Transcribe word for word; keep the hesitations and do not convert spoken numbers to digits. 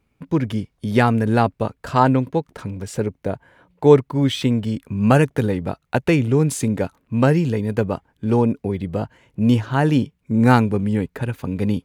ꯃꯅꯤꯄꯨꯔꯒꯤ ꯌꯥꯝꯅ ꯂꯥꯞꯄ ꯈꯥ ꯅꯣꯡꯄꯣꯛ ꯊꯪꯕ ꯁꯔꯨꯛꯇ ꯀꯣꯔꯀꯨꯁꯤꯡꯒꯤ ꯃꯔꯛꯇ ꯂꯩꯕ ꯑꯇꯩ ꯂꯣꯟꯁꯤꯡꯒ ꯃꯔꯤ ꯂꯩꯅꯗꯕ ꯂꯣꯟ ꯑꯣꯏꯔꯤꯕ ꯅꯤꯍꯥꯂꯤ ꯉꯥꯡꯕ ꯃꯤꯑꯣꯏ ꯈꯔ ꯐꯪꯒꯅꯤ꯫